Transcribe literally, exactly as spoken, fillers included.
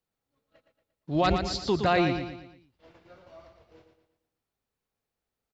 wants to die.